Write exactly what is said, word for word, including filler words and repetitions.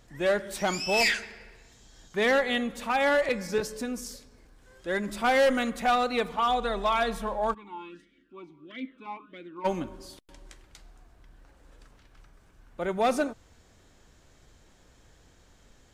their temple, their entire existence, their entire mentality of how their lives were organized was wiped out by the Romans. But it wasn't